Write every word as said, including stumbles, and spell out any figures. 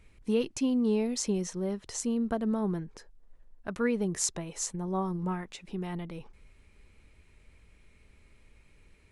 The eighteen years he has lived seem but a moment, a breathing space in the long march of humanity.